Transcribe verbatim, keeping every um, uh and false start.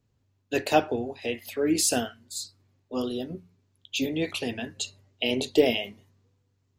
The couple had three sons: William, Junior Clement, and Dan.